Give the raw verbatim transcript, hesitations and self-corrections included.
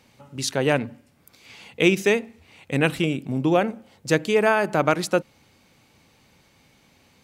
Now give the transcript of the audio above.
Bizkaian. E I C, energi munduan, jakiera eta berriztagarri